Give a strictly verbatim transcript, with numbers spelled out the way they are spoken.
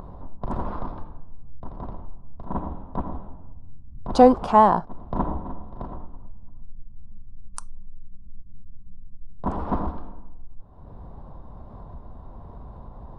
Don't care.